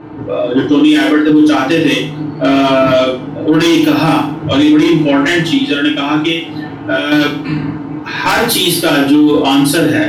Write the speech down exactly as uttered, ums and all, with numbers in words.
जो Tony Abbott थे वो चाहते थे, उन्होंने ये कहा, और ये बड़ी इंपॉर्टेंट चीज, उन्होंने कहा कि हर चीज का जो आंसर है